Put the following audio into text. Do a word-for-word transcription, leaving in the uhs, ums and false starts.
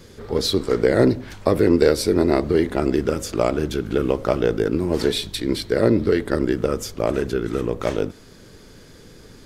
o sută de ani. Avem de asemenea doi candidați la alegerile locale de nouăzeci și cinci de ani, doi candidați la alegerile locale